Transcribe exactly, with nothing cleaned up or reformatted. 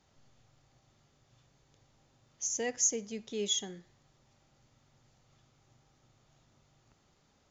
секс эдьюкейшен